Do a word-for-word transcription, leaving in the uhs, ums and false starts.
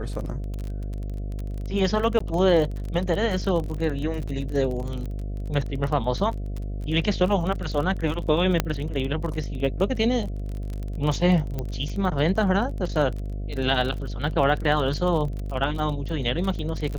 persona. Sí, eso es lo que pude. Me enteré de eso porque vi un clip de un, un streamer famoso y vi que solo una persona creó el juego y me pareció increíble porque sí, creo que tiene, no sé, muchísimas ventas, ¿verdad? O sea, la, la persona que habrá creado eso habrá ganado mucho dinero, imagino, si es que